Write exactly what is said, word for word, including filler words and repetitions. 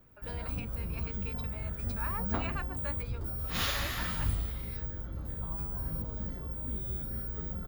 Hablo de la gente de viajes que he hecho, me han dicho, ah, tú viajas bastante. Yo,